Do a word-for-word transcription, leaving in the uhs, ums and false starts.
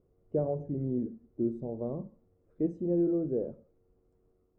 quarante-huit mille deux cent vingt Fraissinet-de-Lozère